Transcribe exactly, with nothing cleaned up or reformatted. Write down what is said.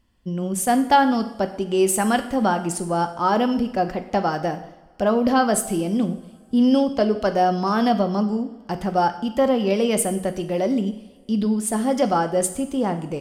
ನ್ನು ಸಂತಾನೋತ್ಪತ್ತಿಗೆ ಸಮರ್ಥವಾಗಿಸುವ ಆರಂಭಿಕ ಘಟ್ಟವಾದ ಪ್ರೌಢಾವಸ್ಥೆಯನ್ನು ಇನ್ನೂ ತಲುಪದ ಮಾನವ ಮಗು ಅಥವಾ ಇತರ ಎಳೆಯ ಸಂತತಿಗಳಲ್ಲಿ ಇದು ಸಹಜವಾದ ಸ್ಥಿತಿಯಾಗಿದೆ.